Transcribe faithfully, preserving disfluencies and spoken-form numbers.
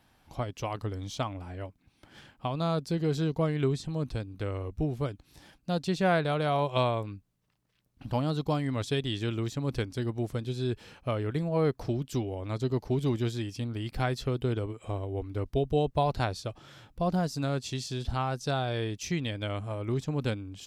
快抓个人上来哦。好，那这个是关于 Lewis Hamilton 的部分。那接下来聊聊呃。同样是关于 Mercedes 就是 Lewis Hamilton 这个部分，就是呃有另外一位苦主哦，那这个苦主就是已经离开车队的呃我们的波波 Bottas 哦。Bottas 呢，其实他在去年呢，呃 Lewis Hamilton